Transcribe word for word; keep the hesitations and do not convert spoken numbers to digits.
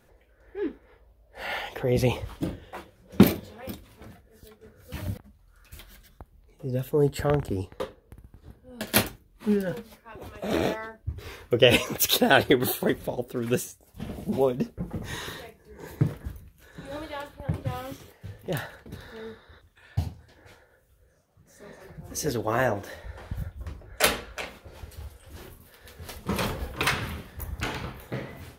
Hmm. Crazy. He's definitely chunky. Yeah. Okay, let's get out of here before I fall through this wood. Can you let me down? Can you let me down? Yeah. This is wild.